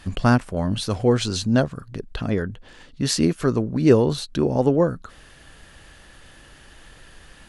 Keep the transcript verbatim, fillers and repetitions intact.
In platforms, the horses never get tired. You see, for the wheels do all the work.